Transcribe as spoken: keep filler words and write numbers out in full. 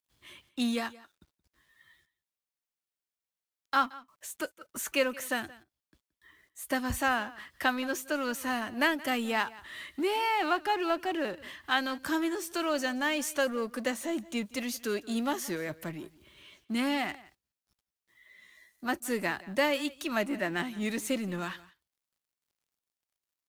いや。あ、ストスケロクさん。スタバさ、紙のストローさ、なんか嫌。ねえ、わかるわかる。あの、紙のストローじゃないストローをくださいって言ってる人いますよ、やっぱり。ねえ。松が第一期までだな、許せるのは。